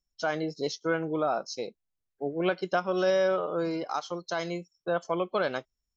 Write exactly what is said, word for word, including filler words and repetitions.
Chinese restaurant গুলা আছে, ওগুলা কি তাহলে ওই আসল চাইনিজ ফলো করে না?